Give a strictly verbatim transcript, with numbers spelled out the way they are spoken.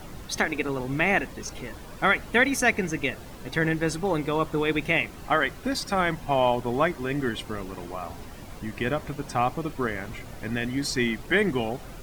I'm starting to get a little mad at this kid. Alright, thirty seconds again. I turn invisible and go up the way we came. Alright, this time, Paul, the light lingers for a little while. You get up to the top of the branch, and then you see Bingle